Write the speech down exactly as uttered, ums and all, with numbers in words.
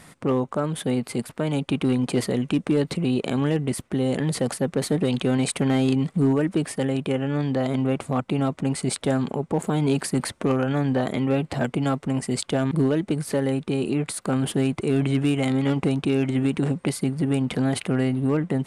Pro comes with six point eight two inches L T P O three AMOLED display and success ratio twenty-one is to nine. Google Pixel eight run on the Android fourteen operating system. Oppo Find X six Pro run on the Android thirteen operating system. Google Pixel eight A it comes with eight G B RAM and twenty-eight G B to fifty-six G B internal storage. Google